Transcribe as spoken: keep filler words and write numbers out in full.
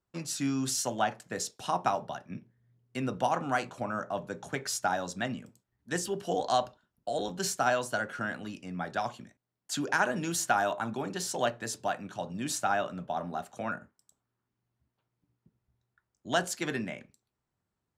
to select this pop-out button in the bottom right corner of the Quick Styles menu. This will pull up all of the styles that are currently in my document. To add a new style, I'm going to select this button called New Style in the bottom left corner. Let's give it a name.